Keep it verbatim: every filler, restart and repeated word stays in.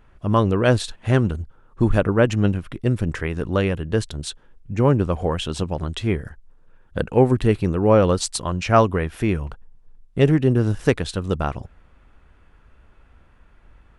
Among the rest, Hamden, who had a regiment of infantry that lay at a distance, joined the horse as a volunteer, and overtaking the Royalists on Chalgrave Field, entered into the thickest of the battle.